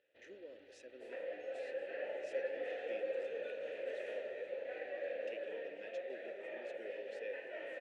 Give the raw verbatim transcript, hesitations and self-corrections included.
Drew on the seven levels, setting the field as follows. Taking the magical whip from his girdle, said,